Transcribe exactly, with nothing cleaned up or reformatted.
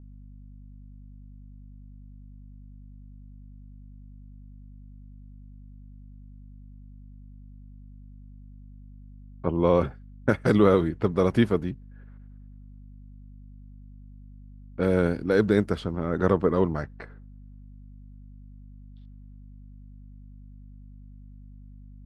الله. حلو قوي. طب ده لطيفة دي. آه لا، ابدأ انت عشان هجرب الاول معاك.